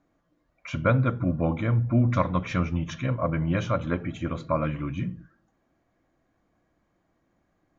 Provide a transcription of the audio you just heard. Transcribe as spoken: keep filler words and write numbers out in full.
"Czy będę półbogiem, półczarnoksiężniczkiem, aby mieszać, lepić i rozpalać ludzi?"